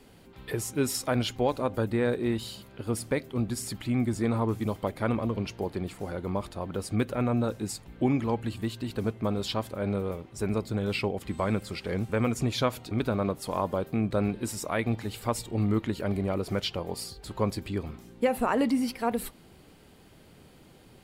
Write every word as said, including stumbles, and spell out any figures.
Es ist eine Sportart, bei der ich Respekt und Disziplin gesehen habe, wie noch bei keinem anderen Sport, den ich vorher gemacht habe. Das Miteinander ist unglaublich wichtig, damit man es schafft, eine sensationelle Show auf die Beine zu stellen. Wenn man es nicht schafft, miteinander zu arbeiten, dann ist es eigentlich fast unmöglich, ein geniales Match daraus zu konzipieren. Ja, für alle, die sich gerade